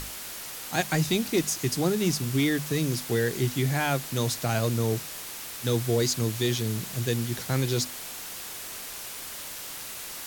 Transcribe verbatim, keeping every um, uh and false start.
I, I think it's it's one of these weird things where if you have no style, no no voice, no vision, and then you kind of just